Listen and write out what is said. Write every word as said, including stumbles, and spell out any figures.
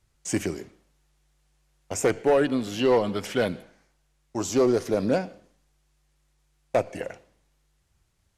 si fillim. Pastaj po i në zgjohen dhe të flenë, kur zgjohet dhe flenë ne, ta tjera.